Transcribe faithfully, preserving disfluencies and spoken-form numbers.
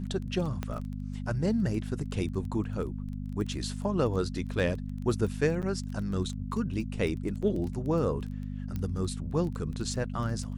stopped at Java, and then made for the Cape of Good Hope, which his followers declared was the fairest and most goodly cape in all the world, and the most welcome to set eyes on.